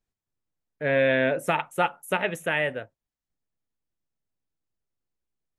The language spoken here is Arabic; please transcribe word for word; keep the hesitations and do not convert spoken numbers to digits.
آه صح صح صاحب السعادة.